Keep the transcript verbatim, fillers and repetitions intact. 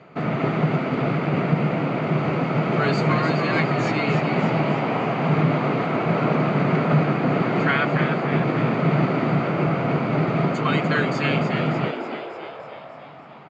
For as far as the eye can see, traffic, twenty thirteen.